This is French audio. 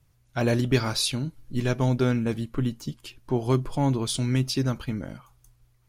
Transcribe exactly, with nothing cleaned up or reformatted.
À la Libération, il abandonne la vie politique pour reprendre son métier d'imprimeur.